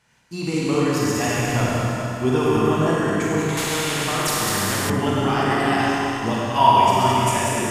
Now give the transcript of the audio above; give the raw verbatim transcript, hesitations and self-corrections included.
eBay Motors is at the cover. With over one hundred twenty million parts for your number one rider now, you'll always find